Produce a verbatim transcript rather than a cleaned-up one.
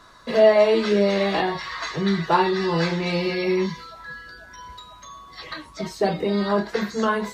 Hey, yeah, I'm finally stepping out of my